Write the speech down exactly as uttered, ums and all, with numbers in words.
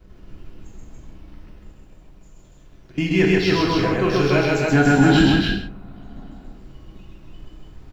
Привет, Джордж, я тоже рад тебя слышать.